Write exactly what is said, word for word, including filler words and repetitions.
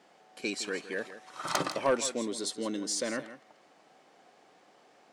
case right here. The hardest one was this one in the center.